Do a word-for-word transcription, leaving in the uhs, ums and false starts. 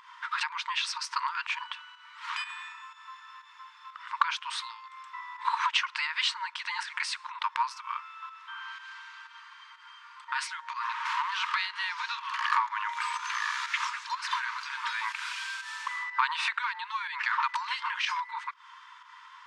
Хотя, может, меня сейчас восстановят что-нибудь. Ну-ка, что слово? Какого черта, я вечно на какие-то несколько секунд опаздываю. А если бы было? Мне же, по идее, выдадут кого-нибудь. Посмотрим, это новеньких. А нифига, не новеньких, дополнительных чуваков.